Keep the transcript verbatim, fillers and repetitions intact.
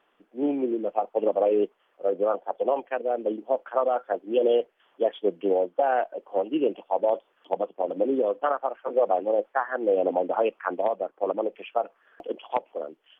نیم میلیون نفر خود را برای رایگان ثبت نام کردند و اینها قرار است از میان گشت دوازده کاندید انتخابات انتخابات پارلمانی یازده نفرشان را به عنوان سهم نماینده‌های قنده‌ها در پارلمان کشور انتخاب کنند.